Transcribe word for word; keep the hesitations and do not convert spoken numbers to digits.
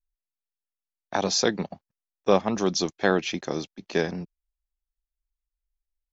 At a signal, the hundreds of Parachicos begin.